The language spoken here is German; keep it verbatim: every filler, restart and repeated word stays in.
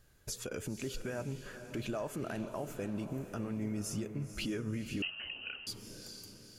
veröffentlicht werden, durchlaufen einen aufwendigen, anonymisierten Peer-Review.